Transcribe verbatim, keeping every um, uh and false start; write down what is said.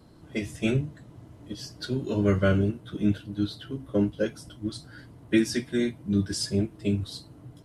I think it's too overwhelming to introduce two complex tools that basically do the same things.